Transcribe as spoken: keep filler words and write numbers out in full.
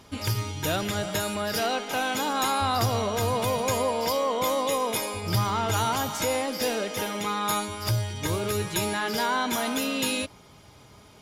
दम दम रटना हो माला छे घटमा गुरुजी ना नामनी